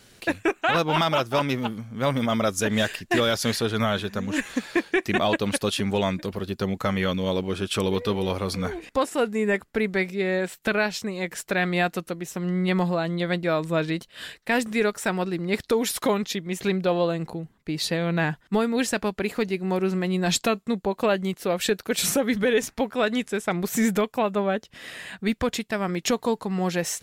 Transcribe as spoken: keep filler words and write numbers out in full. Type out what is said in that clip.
Lebo mám rád, veľmi, veľmi mám rád zemiaky. Ty, ja som myslel, že, no, že tam už tým autom stočím volant proti tomu kamionu, alebo že čo, lebo to bolo hrozné. Posledný tak príbeh je strašný extrém. Ja toto by som nemohla ani nevedela zažiť. Každý rok sa modlím, nech to už skončí, myslím dovolenku, píše ona. Môj muž sa po príchode k moru zmení na štátnu pokladnicu a všetko, čo sa vyberie z pokladnice, sa musí zdokladovať. Vypočítava mi, čo koľko môže